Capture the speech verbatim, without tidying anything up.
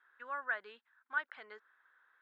You are ready. My pen is...